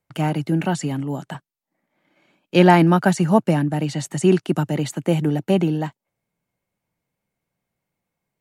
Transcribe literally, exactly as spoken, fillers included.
käärityn rasian luota. Eläin makasi hopean värisestä silkkipaperista tehdyllä pedillä